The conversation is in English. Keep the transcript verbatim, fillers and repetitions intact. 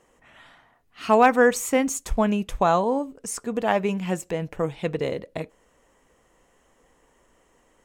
However, since twenty twelve, scuba diving has been prohibited.